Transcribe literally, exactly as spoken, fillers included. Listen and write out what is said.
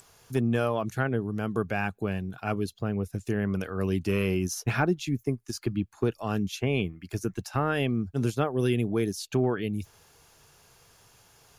even know, I'm trying to remember back when I was playing with Ethereum in the early days. How did you think this could be put on chain? Because at the time, there's not really any way to store anything.